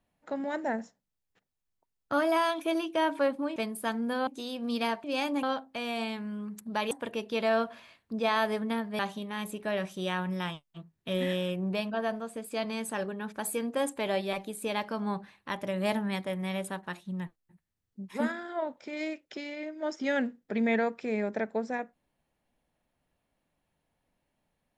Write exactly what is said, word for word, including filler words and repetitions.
¿Cómo andas? Hola Angélica, pues muy pensando aquí, mira, bien, tengo em, varias porque quiero ya de una vez página de psicología online. Eh, vengo dando sesiones a algunos pacientes, pero ya quisiera como atreverme a tener esa página. ¡Wow! ¡Qué, qué emoción! Primero que otra cosa,